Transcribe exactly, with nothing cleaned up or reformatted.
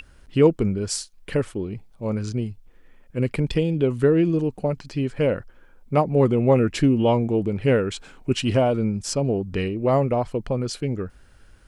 He opened this carefully on his knee, and it contained a very little quantity of hair, not more than one or two long golden hairs, which he had in some old day wound off upon his finger.